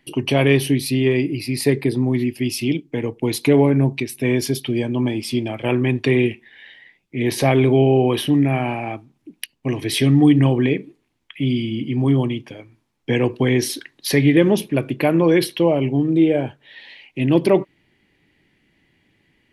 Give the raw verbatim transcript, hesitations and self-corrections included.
escuchar eso y sí, y sí sé que es muy difícil, pero pues qué bueno que estés estudiando medicina. Realmente es algo, es una profesión muy noble y, y muy bonita. Pero pues seguiremos platicando de esto algún día en otra